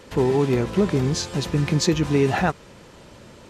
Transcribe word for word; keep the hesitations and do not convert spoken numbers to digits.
for audio plugins has been considerably enhanced.